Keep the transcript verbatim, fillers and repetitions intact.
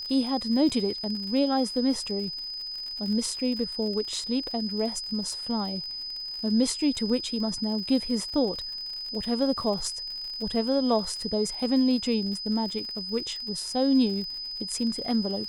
He had noted it and realized the mystery, a mystery before which sleep and rest must fly, a mystery to which he must now give his thought, whatever the cost, whatever the loss to those heavenly dreams the magic of which was so new it seemed to envelope